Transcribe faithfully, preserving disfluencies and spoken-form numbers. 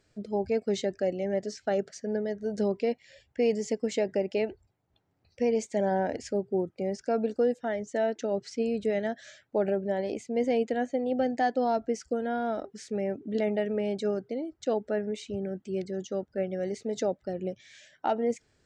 धो के खुशक कर लिया। मैं तो सफाई पसंद है, मैं तो धो के फिर इसे खुशक करके फिर इस तरह इसको कूटती हूँ। इसका बिल्कुल फाइन सा चॉप्सी जो है ना पाउडर बना लें। इसमें सही तरह से नहीं बनता तो आप इसको ना उसमें ब्लेंडर में जो होती है ना चॉपर मशीन होती है जो चॉप करने वाली, इसमें चॉप कर लें। आपने